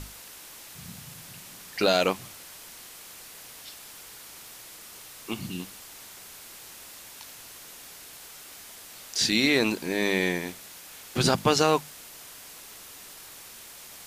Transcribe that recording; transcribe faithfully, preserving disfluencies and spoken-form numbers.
Claro. Ujú. Sí, en- eh, pues ha pasado.